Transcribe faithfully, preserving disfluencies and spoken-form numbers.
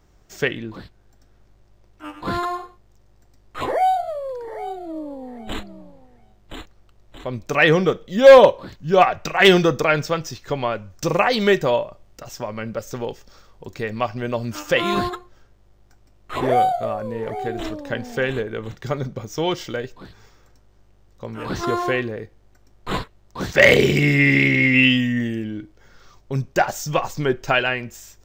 Fail. Komm, dreihundert. Ja, ja, dreihundertdreiundzwanzig Komma drei Meter. Das war mein bester Wurf. Okay, machen wir noch einen Fail. Hier, ah, nee, okay, das wird kein Fail, ey. Der wird gar nicht mal so schlecht. Komm, jetzt hier Fail, ey. Fail! Und das war's mit Teil eins.